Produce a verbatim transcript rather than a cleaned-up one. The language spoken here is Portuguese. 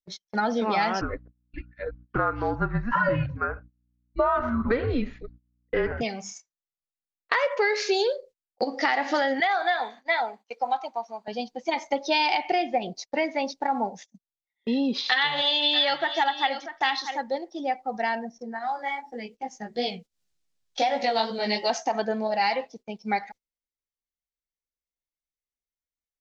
Final de viagem. Claro, é pra nós adolescentes, né? Nossa, bem isso. É. Tenso. Aí, por fim, o cara falando, não, não, não. Ficou uma tempo falando com a gente, assim, ah, isso daqui é, é presente, presente pra moça. Ixi. Aí, eu com aquela cara de taxa, sabendo que ele ia cobrar no final, né? Falei, quer saber? Quero ver logo o meu negócio, tava dando horário, que tem que marcar